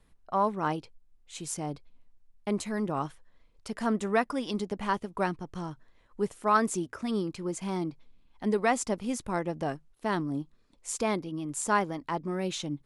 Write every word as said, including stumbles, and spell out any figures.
"All right," she said, and turned off, to come directly into the path of Grandpapa, with Phronsie clinging to his hand, and the rest of his part of the family standing in silent admiration.